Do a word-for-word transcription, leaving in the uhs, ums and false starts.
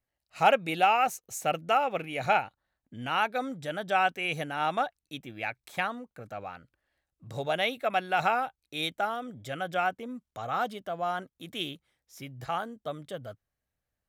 हर् बिलास् सर्दावर्यः नागं जनजातेः नाम इति व्याख्यां कृतवान्, भुवनैकमल्लः एतां जनजातिं पराजितवान् इति सिद्धान्तं च दत्तवान्।